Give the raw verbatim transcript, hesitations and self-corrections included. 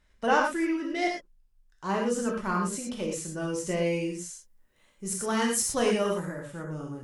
But I'm free to admit I wasn't a promising case in those days. His glance played over her for a moment.